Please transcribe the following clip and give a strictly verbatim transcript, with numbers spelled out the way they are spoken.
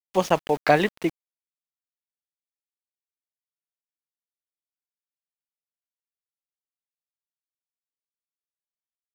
posapocalíptico.